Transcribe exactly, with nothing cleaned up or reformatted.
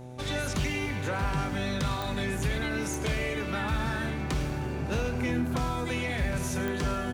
Just keep driving on this interstate of mine, looking for the answers.